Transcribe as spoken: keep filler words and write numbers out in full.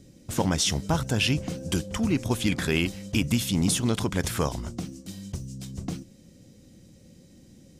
Informations partagées de tous les profils créés et définis sur notre plateforme.